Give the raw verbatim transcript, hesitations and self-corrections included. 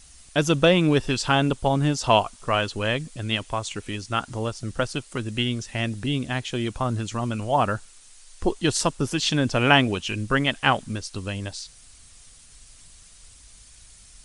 As a being with his hand upon his heart, cries Wegg, and the apostrophe is not the less impressive for the being's hand being actually upon his rum and water. Put your supposition into language and bring it out, Mister Venus.